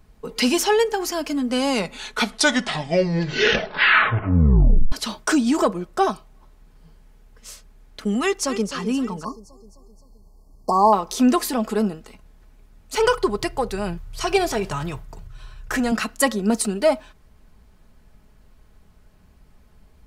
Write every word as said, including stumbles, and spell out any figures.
되게 설렌다고 생각했는데 갑자기 다가오면 저 그 이유가 뭘까? 동물적인 반응인 건가? 나 김덕수랑 그랬는데 생각도 못했거든. 사귀는 사이도 아니었고 그냥 갑자기 입 맞추는데